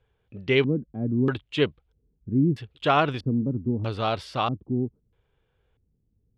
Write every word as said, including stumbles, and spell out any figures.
David Edward چپ raise چار دسمبر دو ہزار سات کو